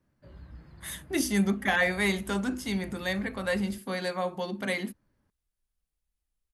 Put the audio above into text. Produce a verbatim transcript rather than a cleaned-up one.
Bichinho do Caio, ele todo tímido. Lembra quando a gente foi levar o bolo pra ele?